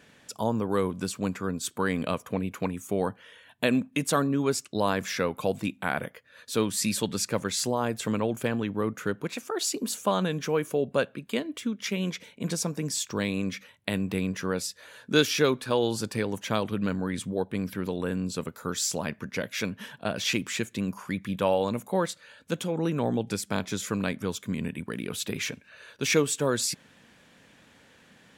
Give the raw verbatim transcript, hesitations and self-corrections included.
on the road this winter and spring of twenty twenty-four. And it's our newest live show called The Attic. So Cecil discovers slides from an old family road trip, which at first seems fun and joyful, but begin to change into something strange and dangerous. The show tells a tale of childhood memories warping through the lens of a cursed slide projection, a shape-shifting creepy doll, and of course, the totally normal dispatches from Nightville's community radio station. The show stars